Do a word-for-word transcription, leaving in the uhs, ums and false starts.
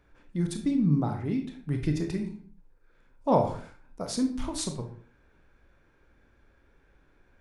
You to be married? Repeated he. Oh, that's impossible.